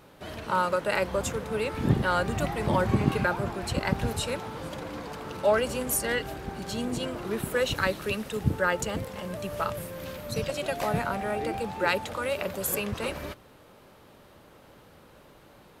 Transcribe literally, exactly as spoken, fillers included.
গত এক বছর ধরে দুটো ক্রিম অল্টারনেটিভ ব্যবহার করছি। একটা হচ্ছে অরিজিনসের জিঞ্জিং refresh eye cream two brighten and ডিপাফ। So এটা যেটা করে আন্ডার আইটাকে ব্রাইট করে, অ্যাট দ্য সেম টাইম